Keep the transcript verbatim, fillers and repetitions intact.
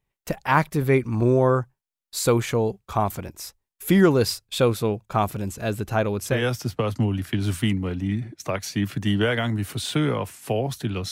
to activate more social confidence. Fearless social confidence, as the title would say. Det første spørgsmål i filosofien må jeg lige straks sige, fordi hver gang vi forsøger at forestille os